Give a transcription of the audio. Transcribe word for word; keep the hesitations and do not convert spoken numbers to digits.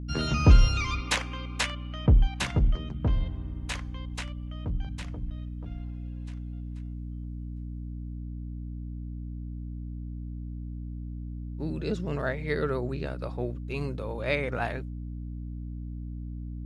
Ooh, this one right here though, we got the whole thing though. Hey, like